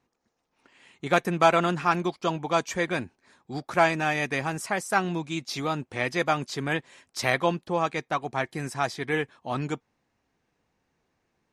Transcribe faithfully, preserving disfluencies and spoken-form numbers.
이 같은 발언은 한국 정부가 최근 우크라이나에 대한 살상무기 지원 배제 방침을 재검토하겠다고 밝힌 사실을 언급